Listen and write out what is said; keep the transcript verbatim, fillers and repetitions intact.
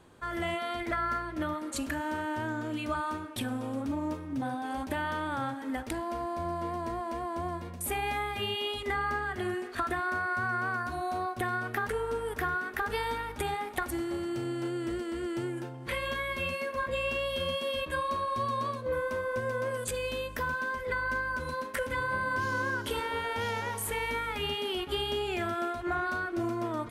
彼らの誓いは今日もまだ新た。聖なる肌を高く掲げて立つ。平和に挑む力を砕け正義を守